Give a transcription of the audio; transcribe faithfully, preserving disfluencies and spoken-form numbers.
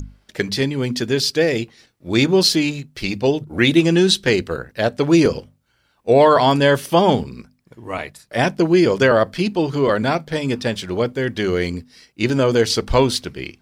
Continuing to this day, we will see people reading a newspaper at the wheel or on their phone. Right. At the wheel. There are people who are not paying attention to what they're doing, even though they're supposed to be.